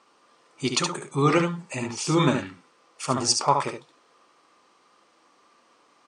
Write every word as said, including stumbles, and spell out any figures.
He took Urim and Thummim from his pocket.